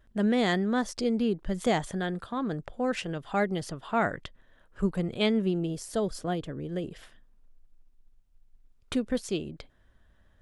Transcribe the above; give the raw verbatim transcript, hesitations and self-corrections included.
The man must indeed possess an uncommon portion of hardness of heart, who can envy me so slight a relief. To proceed.